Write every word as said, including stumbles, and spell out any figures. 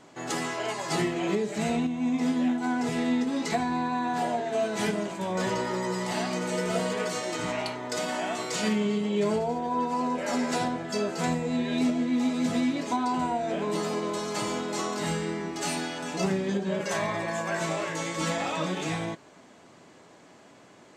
Everything I little kind for. She opened up the baby Bible with a